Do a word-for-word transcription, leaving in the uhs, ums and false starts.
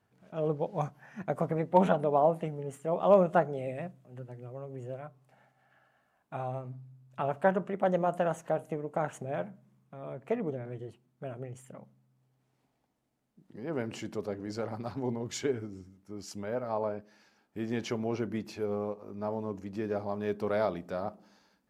Lebo ako keby požadoval tých ministrov, ale to tak nie je, to tak navonok vyzerá. A, ale v každom prípade má teraz karty v rukách Smer. A, kedy budeme vedieť mená ministrov? Neviem, či to tak vyzerá navonok, že Smer, ale jedine, čo môže byť navonok vidieť, a hlavne je to realita,